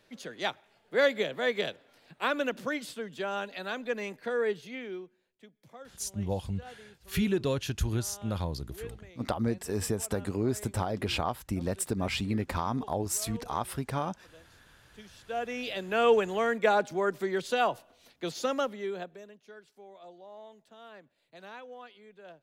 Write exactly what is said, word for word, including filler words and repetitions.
Preacher, yeah. Very good, very good. I'm going to preach through John and I'm going to encourage you to personally Wochen viele deutsche Touristen nach Hause geflogen. Und damit ist jetzt der größte Teil geschafft. Die letzte Maschine kam aus Südafrika. To study and know and learn God's word for yourself. Because some of you have been in church for a long time and I want you to